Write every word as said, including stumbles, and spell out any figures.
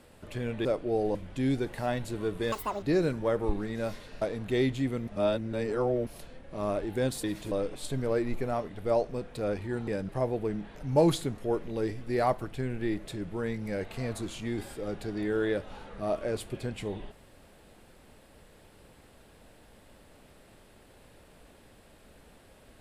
opportunity that will do the kinds of events that we did in Weber Arena, uh, engage even uh, in the aerial uh, events to uh, stimulate economic development uh, here, and probably most importantly, the opportunity to bring uh, Kansas youth uh, to the area uh, as potential.